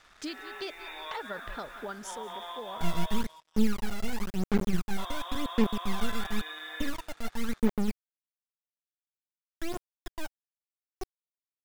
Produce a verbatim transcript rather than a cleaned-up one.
Did it ever pelt one so before?